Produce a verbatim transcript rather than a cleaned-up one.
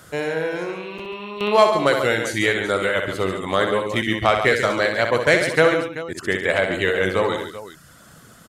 And welcome, my friends, to yet another episode of the Mind Up T V podcast. I'm Matt Apple. Thanks for coming. It's great to have you here, as always.